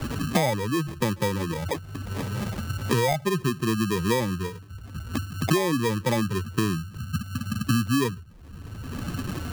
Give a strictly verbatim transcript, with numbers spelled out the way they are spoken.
Olha, deixa eu pensar um negócio. Eu a prefeitura de Uberlândia, quando entrar em prefeito, dizia